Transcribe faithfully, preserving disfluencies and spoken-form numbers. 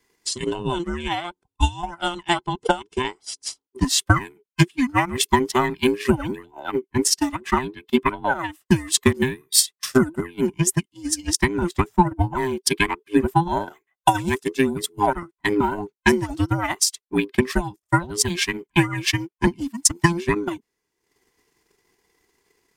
See a Wondery app or on Apple Podcasts. This spring, if you'd rather spend time enjoying your lawn instead of trying to keep it alive, there's good news. TruGreen is the easiest and most affordable way to get a beautiful lawn. All you have to do is water and mow, and then do the rest. Weed control, fertilization, aeration, and even some things you might